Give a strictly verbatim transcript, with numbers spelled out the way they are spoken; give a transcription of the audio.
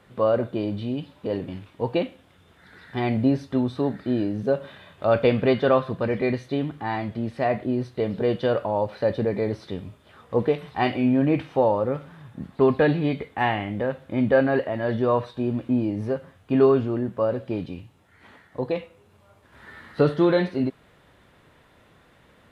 per kg Kelvin. Okay, and this T sub is uh, temperature of superheated steam and T sat is temperature of saturated steam. Okay, and in unit for total heat and internal energy of steam is kilojoule per kg. Okay, so students, in the